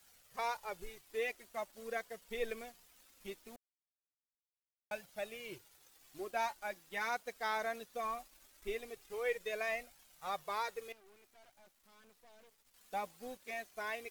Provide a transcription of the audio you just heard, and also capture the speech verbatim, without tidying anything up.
था अभिषेक कपूरक फिल्म फितूर छली, मुदा अज्ञात कारण सँ फिल्म छोड़ि देलनि आ बाद में हुनकर स्थान पर तब्बू के साइन